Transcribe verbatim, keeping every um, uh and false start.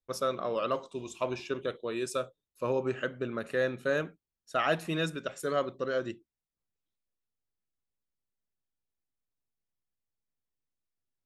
مثلا او علاقته باصحاب الشركه كويسه فهو بيحب المكان، فاهم؟ ساعات في ناس بتحسبها بالطريقه دي.